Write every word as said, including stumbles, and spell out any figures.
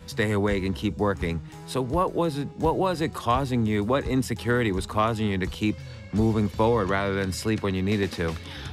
stay awake and keep working. So what was it, what was it causing you? What insecurity was causing you to keep moving forward rather than sleep when you needed to?